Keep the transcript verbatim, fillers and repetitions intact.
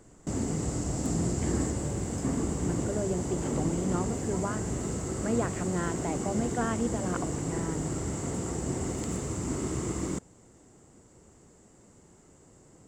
มันก็เลยยังติดอยู่ตรงนี้เนาะก็คือว่าไม่อยากทำงานแต่ก็ไม่กล้าที่จะลาออกจากงาน